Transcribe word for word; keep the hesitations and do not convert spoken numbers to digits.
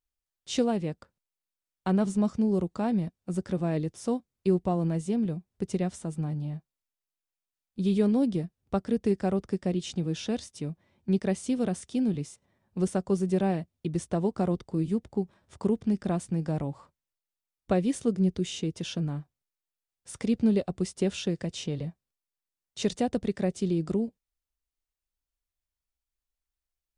Человек. Она взмахнула руками, закрывая лицо, и упала на землю, потеряв сознание. Ее ноги, покрытые короткой коричневой шерстью, некрасиво раскинулись, высоко задирая и без того короткую юбку в крупный красный горох. Повисла гнетущая тишина. Скрипнули опустевшие качели. Чертята прекратили игру,